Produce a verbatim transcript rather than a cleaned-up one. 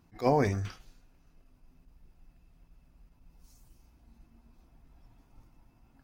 Going.